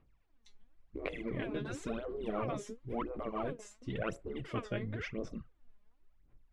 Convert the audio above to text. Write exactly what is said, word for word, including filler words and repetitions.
Gegen Ende desselben Jahres wurden bereits die ersten Mietverträge geschlossen.